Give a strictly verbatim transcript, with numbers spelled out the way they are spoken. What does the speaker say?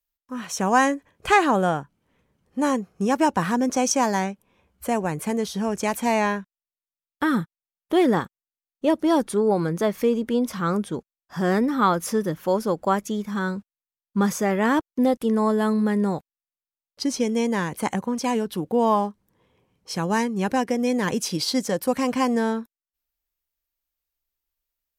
哇，小湾，太好了！那你要不要把它们摘下来，在晚餐的时候加菜啊？啊，对了，要不要煮我们在菲律宾常煮很好吃的佛手瓜鸡汤 Masarap na tinolang manok。 之前 Nana 在阿公家有煮过哦。小湾，你要不要跟 Nana 一起试着做看看呢？